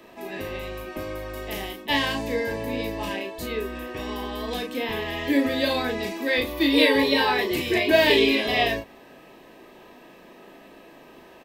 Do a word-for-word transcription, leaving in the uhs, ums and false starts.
way. And after we might do it all again. Here we are in the great field. Here we are in the great field.